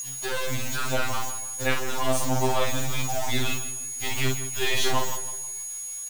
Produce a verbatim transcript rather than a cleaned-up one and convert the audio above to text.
വിചാരണ രണ്ട് മാസം മുമ്പ് വൈദ്യുതി കൂടിയത് എനിക്ക് ദേഷ്യം